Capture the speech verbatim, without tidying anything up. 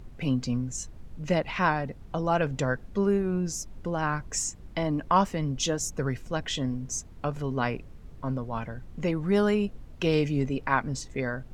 paintings that had a lot of dark blues, blacks, and often just the reflections of the light on the water. They really gave you the atmosphere